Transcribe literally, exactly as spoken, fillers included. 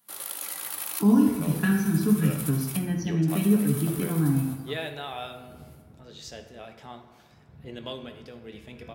Hoy descansan sus restos en el cementerio Egipto Romaní. Yeah, no, um, as I just said, I can't. In the moment, you don't really think about